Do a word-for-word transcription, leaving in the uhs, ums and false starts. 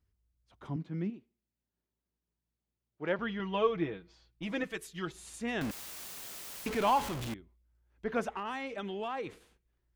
So come to me. Whatever your load is, even if it's your sin, take it off of you. Because I am life.